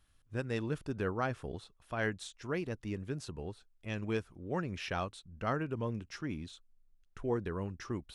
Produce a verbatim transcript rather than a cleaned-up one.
Then they lifted their rifles, fired straight at the Invincibles, and with warning shouts darted among the trees toward their own troops.